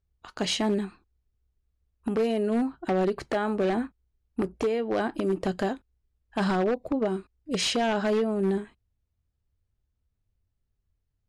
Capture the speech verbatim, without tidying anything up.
akashana. Mbwenu abarikutambura muteebwa emitaka ahabw'okuba eshaaha yoona